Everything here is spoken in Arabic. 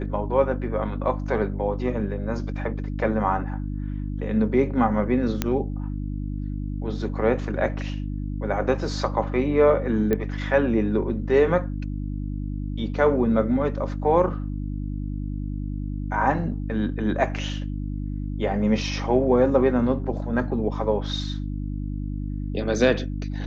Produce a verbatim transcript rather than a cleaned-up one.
الموضوع ده بيبقى من أكتر المواضيع اللي الناس بتحب تتكلم عنها، لأنه بيجمع ما بين الذوق والذكريات في الأكل والعادات الثقافية اللي بتخلي اللي قدامك يكون مجموعة أفكار عن ال- الأكل. يعني مش هو يلا بينا نطبخ وناكل وخلاص. يا مزاجك.